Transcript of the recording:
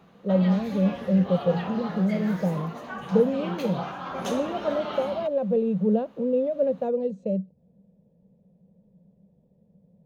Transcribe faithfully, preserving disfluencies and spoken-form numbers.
La imagen en que perfilas una ventana de un niño, un niño que no estaba en la película, un niño que no estaba en el set.